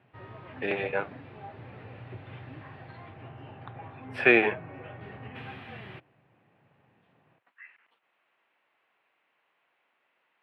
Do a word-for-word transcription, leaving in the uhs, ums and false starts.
Eh, sí,